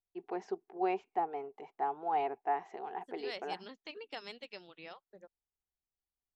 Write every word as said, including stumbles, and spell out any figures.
y pues supuestamente está muerta, según las Eso te iba a decir, películas. no es técnicamente que murió, pero